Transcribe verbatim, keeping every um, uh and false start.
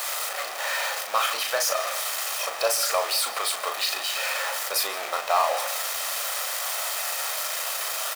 macht dich besser. Und das ist, glaube ich, super, super wichtig, weswegen man da auch